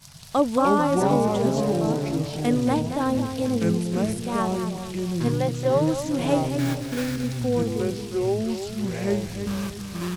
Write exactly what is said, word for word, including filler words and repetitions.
Arise, O Jehovah, and let thine enemies be scattered, and let those who hate thee flee before thee.